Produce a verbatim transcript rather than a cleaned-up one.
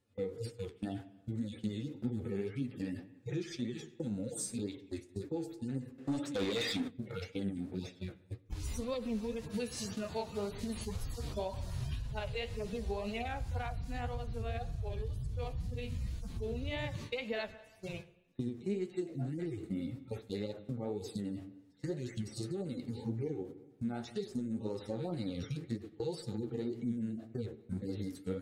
Ostatnia внешний вид выразителя решили, что мозг следствие цветов станет настоящим упражнением площадки. Сегодня будет вычислено около тридцати цветов. Это бегония, красная, розовая, полюс, пестрый, петуния и гераскин. И эти летние постоят по осени. В следующем сезоне их уберут. На общественном голосовании жители просто выбрали именно эту композицию.